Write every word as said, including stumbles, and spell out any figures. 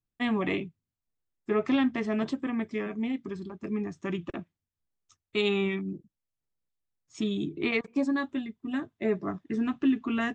Me demoré. Creo que la empecé anoche, pero me quedé dormida y por eso la terminé hasta ahorita. Eh, sí, es que es una película, epa, es una película de